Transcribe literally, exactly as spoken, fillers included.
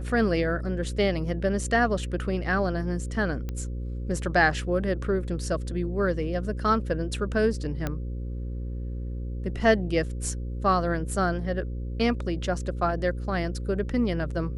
friendlier understanding had been established between Allen and his tenants. Mister Bashwood had proved himself to be worthy of the confidence reposed in him. The Pedgifts, father and son, had amply justified their client's good opinion of them.